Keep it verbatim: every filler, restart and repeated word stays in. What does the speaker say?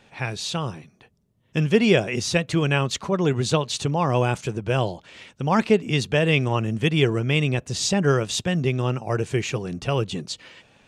has signed. NVIDIA is set to announce quarterly results tomorrow after the bell. The market is betting on NVIDIA remaining at the center of spending on artificial intelligence.